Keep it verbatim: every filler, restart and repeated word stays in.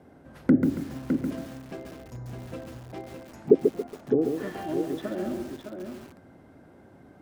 괜찮아요, 괜찮아요.